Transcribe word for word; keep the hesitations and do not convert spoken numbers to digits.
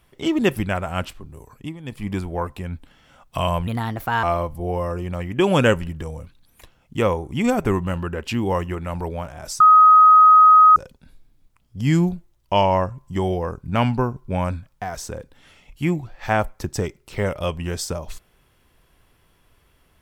even if you're not an entrepreneur, even if you're just working, um, you're nine to five, or you know you're doing whatever you're doing, yo, you have to remember that you are your number one asset. You are your number one asset. You have to take care of yourself.